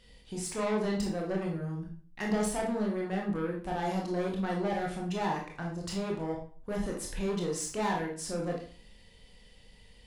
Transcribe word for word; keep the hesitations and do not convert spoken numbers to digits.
He strolled into the living room, and I suddenly remembered that I had laid my letter from Jack on the table with its pages scattered so that